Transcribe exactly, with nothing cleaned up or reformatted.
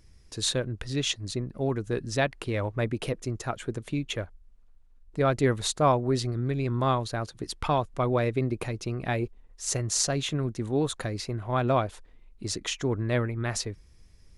to certain positions in order that Zadkiel may be kept in touch with the future. The idea of a star whizzing a million miles out of its path by way of indicating a sensational divorce case in high life is extraordinarily massive.